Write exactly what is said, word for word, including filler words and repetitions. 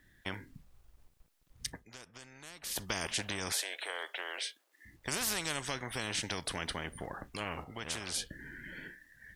that the next batch of D L C characters, because this isn't gonna fucking finish until twenty twenty-four, oh, which yeah. is